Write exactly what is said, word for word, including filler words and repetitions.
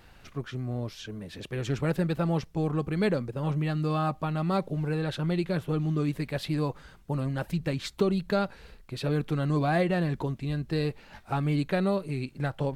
los próximos meses. Pero si os parece, empezamos por lo primero. Empezamos mirando a Panamá, Cumbre de las Américas. Todo el mundo dice que ha sido, bueno, una cita histórica, que se ha abierto una nueva era en el continente americano, y la, to-